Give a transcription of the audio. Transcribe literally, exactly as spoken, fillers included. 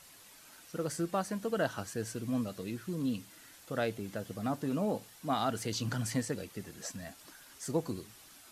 それが数パーセントぐらい発生するもんだというふうに捉えていただければなというのを、まあ、ある精神科の先生が言っててですね、すごく